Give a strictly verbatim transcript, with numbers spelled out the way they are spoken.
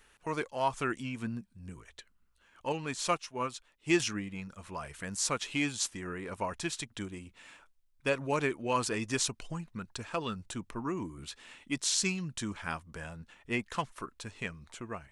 for the author even knew it. Only such was his reading of life and such his theory of artistic duty that what it was a disappointment to Helen to peruse, it seemed to have been a comfort to him to write.